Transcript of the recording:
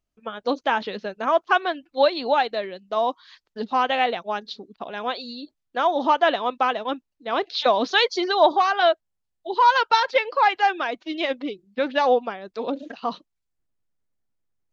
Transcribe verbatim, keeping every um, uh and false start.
嘛，都是大学生，然后他们我以外的人都只花大概两万出头，两万一，然后我花到两万八、两万两万九，所以其实我花了我花了八千块在买纪念品，你就知道我买了多少。